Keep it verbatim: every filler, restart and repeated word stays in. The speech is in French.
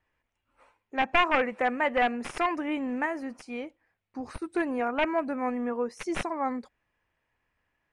La parole est à Madame Sandrine Mazetier, pour soutenir l'amendement numéro six cent vingt-trois.